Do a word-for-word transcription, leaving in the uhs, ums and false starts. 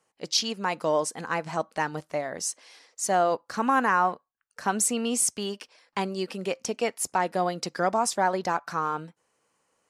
achieve my goals and I've helped them with theirs. So come on out, come see me speak, and you can get tickets by going to girl boss rally dot com